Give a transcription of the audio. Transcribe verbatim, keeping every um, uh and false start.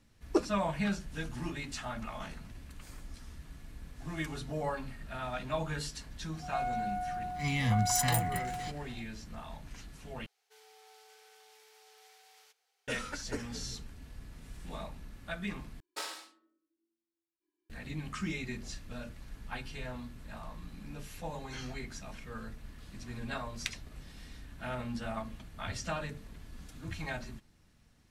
So here's the Groovy timeline. Groovy was born uh, in August two thousand three. A M Saturday. Over four years now. Four years since, well, I've been. I didn't create it, but I came um, in the following weeks after it's been announced, and um, I started looking at it